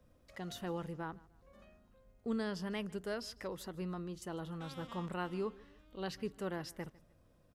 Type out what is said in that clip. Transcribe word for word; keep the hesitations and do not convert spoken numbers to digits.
que ens feu arribar. Unes anècdotes que us servim enmig de les ones de Com Ràdio, l'escriptora Esther